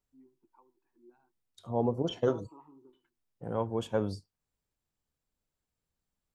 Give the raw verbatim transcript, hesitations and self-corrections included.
هو ما فيهوش حفظ، يعني هو ما فيهوش حفظ.